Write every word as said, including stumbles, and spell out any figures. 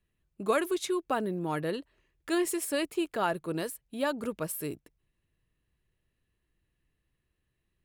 گۄڈٕ وٕچھِو پنٕنۍ ماڈل کٲنٛسہِ سٲتھی کارکُنس یا گروپس سۭتۍ۔